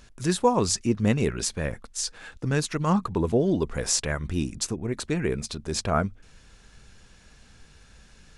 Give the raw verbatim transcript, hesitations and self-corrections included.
This was, in many respects, the most remarkable of all the press stampedes that were experienced at this time.